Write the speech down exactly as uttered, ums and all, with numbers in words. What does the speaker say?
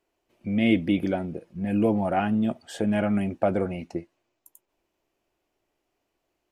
May Bigland nell'Uomo Ragno se n'erano impadroniti.